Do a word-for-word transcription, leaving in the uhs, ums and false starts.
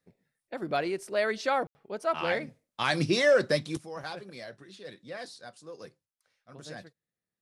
Everybody, it's Larry Sharpe. What's up, Larry? I'm, I'm here. Thank you for having me. I appreciate it. Yes, absolutely. one hundred percent. Well,